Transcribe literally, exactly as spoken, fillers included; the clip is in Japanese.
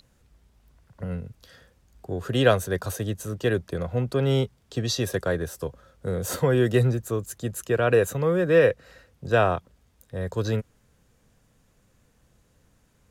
うん、こうフリーランスで稼ぎ続けるっていうのは本当に厳しい世界ですと、うん、そういう現実を突きつけられ、その上でじゃあ、えー、個人